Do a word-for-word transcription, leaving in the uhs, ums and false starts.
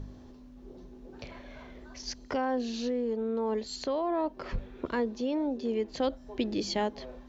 скажи ноль сорок один девятьсот пятьдесят